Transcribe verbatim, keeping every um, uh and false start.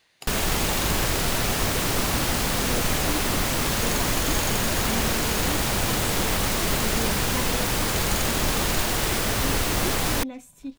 Élastique